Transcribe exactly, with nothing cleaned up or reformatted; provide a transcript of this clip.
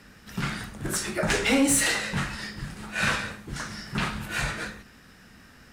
Let's pick up the pace.